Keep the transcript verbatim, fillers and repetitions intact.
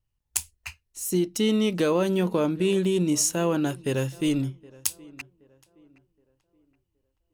Sitini gawanywa kwa mbili ni sawa na thelathini.